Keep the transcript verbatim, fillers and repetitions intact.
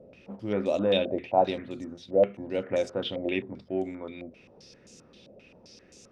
Früher so alle, ja klar, die haben so dieses Rap, die Rap-Lifestyle schon gelebt mit Drogen und